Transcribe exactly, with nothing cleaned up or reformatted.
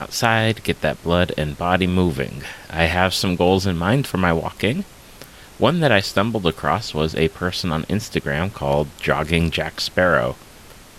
outside, get that blood and body moving. I have some goals in mind for my walking. One that I stumbled across was a person on Instagram called Jogging Jack Sparrow.